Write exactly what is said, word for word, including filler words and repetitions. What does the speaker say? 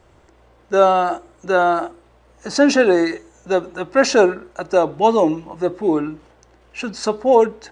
the, the essentially the, the pressure at the bottom of the pool should support